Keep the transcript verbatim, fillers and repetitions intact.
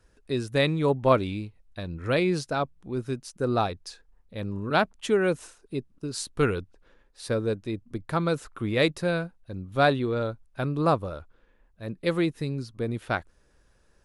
is then your body, and raised up with its delight, enraptureth it the spirit, so that it becometh creator, and valuer, and lover, and everything's benefactor.